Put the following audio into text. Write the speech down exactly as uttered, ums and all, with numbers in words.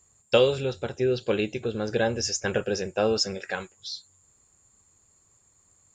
Todos los partidos políticos más grandes están representados en el campus.